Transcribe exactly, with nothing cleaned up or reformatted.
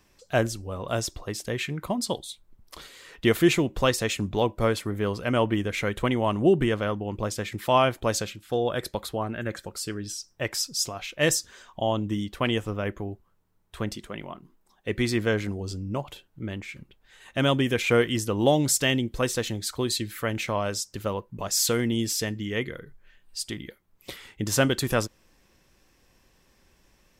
as well as PlayStation consoles. The official PlayStation blog post reveals M L B The Show twenty-one will be available on PlayStation five, PlayStation four, Xbox One, and Xbox Series X slash S on the twentieth of April twenty twenty-one. A P C version was not mentioned. M L B The Show is the long-standing PlayStation exclusive franchise developed by Sony's San Diego studio. In December two thousand